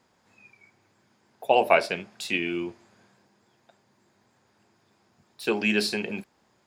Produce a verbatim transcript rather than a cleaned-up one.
qualifies him to to lead us in, in